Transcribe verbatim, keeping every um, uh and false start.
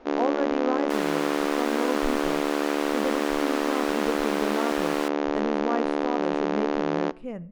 already rising there to come more people, so that it pleased not Edith and Donatus that his wife's father should make him their kin.